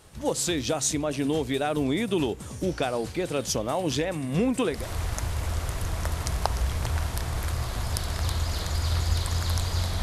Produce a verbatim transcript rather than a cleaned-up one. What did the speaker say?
Você já se imaginou virar um ídolo? O karaokê tradicional já é muito legal.